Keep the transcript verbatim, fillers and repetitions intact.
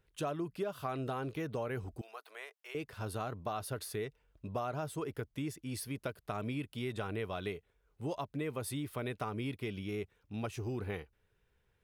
چالوکیہ خاندان کے دور حکومت میں ایک ہزار باسٹھ سے بارہ سو اکتیس عیسوی تک تعمیر کیے جانے والے وہ اپنے وسیع فن تعمیر کے لیے مشہور ہیں۔